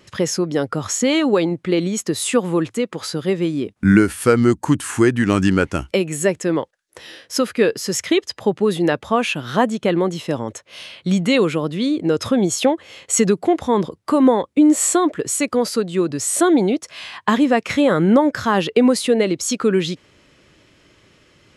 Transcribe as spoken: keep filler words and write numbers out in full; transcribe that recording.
Espresso bien corsé ou à une playlist survoltée pour se réveiller. Le fameux coup de fouet du lundi matin. Exactement. Sauf que ce script propose une approche radicalement différente. L'idée aujourd'hui, notre mission, c'est de comprendre comment une simple séquence audio de cinq minutes arrive à créer un ancrage émotionnel et psychologique